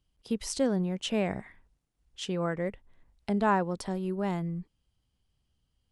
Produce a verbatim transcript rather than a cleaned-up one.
"Keep still in your chair," she ordered, "and I will tell you when."